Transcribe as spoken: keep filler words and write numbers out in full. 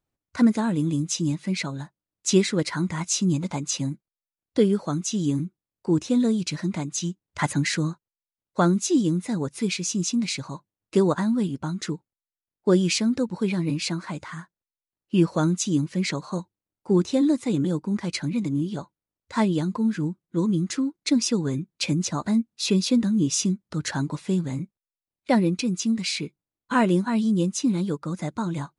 他们在二零零七年分手了，结束了长达七年的感情。对于黄季莹，古天乐一直很感激。他曾说，黄季莹在我最失信心的时候给我安慰与帮助，我一生都不会让人伤害她。与黄季莹分手后，古天乐再也没有公开承认的女友，他与杨恭如、罗明珠、郑秀文、陈乔恩、轩轩等女星都传过绯闻。让人震惊的是，二零二一年竟然有狗仔爆料